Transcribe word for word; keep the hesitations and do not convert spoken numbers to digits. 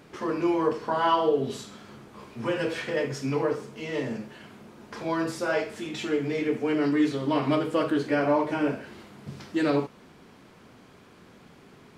Preneur prowls Winnipeg's North End. Porn site featuring Native women reads alarm. Motherfuckers got all kind of, you know,